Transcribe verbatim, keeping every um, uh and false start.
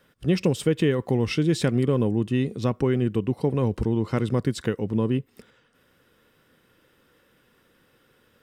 V dnešnom svete je okolo šesťdesiat miliónov ľudí zapojených do duchovného prúdu charizmatickej obnovy